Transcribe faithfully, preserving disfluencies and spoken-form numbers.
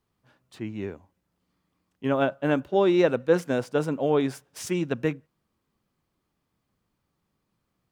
to you. You know, an employee at a business doesn't always see the big